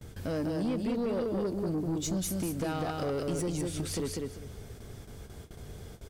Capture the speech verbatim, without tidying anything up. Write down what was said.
nije bilo uvek u mogućnosti da izađu u susret